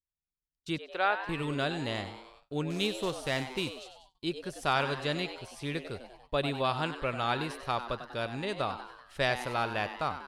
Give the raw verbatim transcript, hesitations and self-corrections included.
चित्रा थिरुन्नल ने उन्नी सौ सैंती च इक सार्वजनिक सिड़क परिवहन प्रणाली स्थापत करने दा फैसला लैता।